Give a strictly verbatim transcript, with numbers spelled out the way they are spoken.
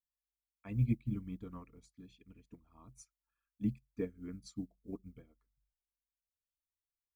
Einige Kilometer nordöstlich in Richtung Harz liegt der Höhenzug Rothenberg.